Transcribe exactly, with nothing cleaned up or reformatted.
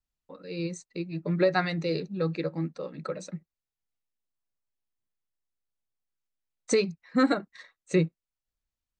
Este, que completamente lo quiero con todo mi corazón. Sí, sí.